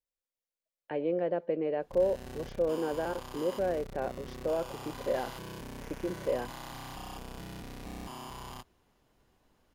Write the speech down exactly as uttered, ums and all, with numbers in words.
Haien garapenerako oso ona da lurra eta hostoak ukitzea, zikintzea.